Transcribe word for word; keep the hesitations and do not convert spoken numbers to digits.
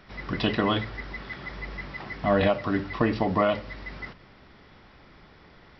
particularly. I already had a pretty, pretty full breath.